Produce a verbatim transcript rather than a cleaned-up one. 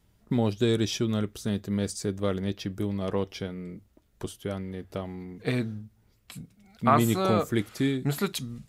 Може да е решил, нали, последните месеци едва ли не, че бил нарочен, постоянни там е, мини конфликти. Мисля, че